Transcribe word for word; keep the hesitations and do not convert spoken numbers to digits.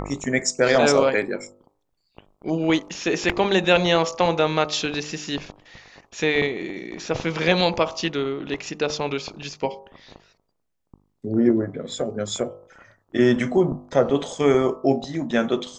qui est une expérience, à vrai dire. Oui, c'est comme les derniers instants d'un match décisif. C'est, ça fait vraiment partie de l'excitation de- du sport. Oui, oui, bien sûr, bien sûr. Et du coup, tu as d'autres euh, hobbies ou bien d'autres